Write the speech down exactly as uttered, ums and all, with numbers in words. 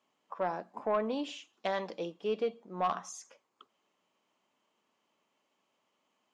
Corniche and a gated mosque.